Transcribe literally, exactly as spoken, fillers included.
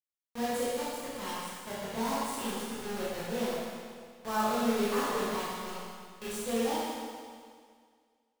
Once it comes to pass that the bad seems to be with the will, while only the outward action is still left,